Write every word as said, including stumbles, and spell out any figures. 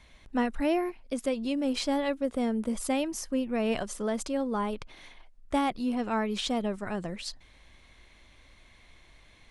My prayer is that you may shed over them the same sweet ray of celestial light that you have already shed over others.